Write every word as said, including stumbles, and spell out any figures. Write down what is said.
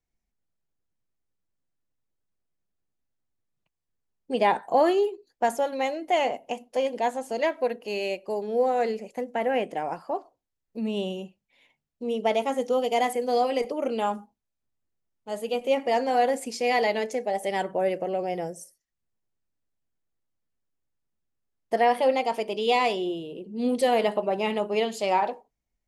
Mira, hoy casualmente estoy en casa sola porque como hubo el- está el paro de trabajo, mi, mi pareja se tuvo que quedar haciendo doble turno, así que estoy esperando a ver si llega la noche para cenar por, por lo menos. Trabajé en una cafetería y muchos de los compañeros no pudieron llegar,